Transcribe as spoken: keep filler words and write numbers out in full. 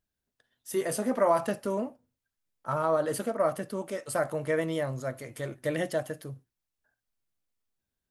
Sí, esos que probaste tú. Ah, vale, esos que probaste tú, que, o sea, ¿con qué venían? O sea, ¿qué, qué, qué les echaste tú?